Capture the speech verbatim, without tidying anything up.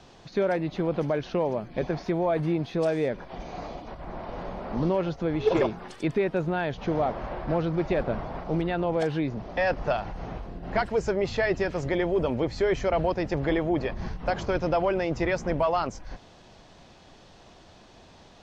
Все ради чего-то большого. Это всего один человек. Множество вещей. И ты это знаешь, чувак. Может быть, это. У меня новая жизнь. Это. Как вы совмещаете это с Голливудом? Вы все еще работаете в Голливуде. Так что это довольно интересный баланс.